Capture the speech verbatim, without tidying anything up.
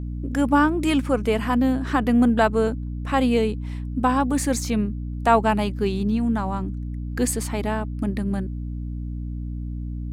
गोबां डिलफोर देरहानो हादोंमोनब्लाबो फारियै बा बोसोरसिम दावगानाय गैयैनि उनाव आं गोसो सायराब मोनदोंमोन।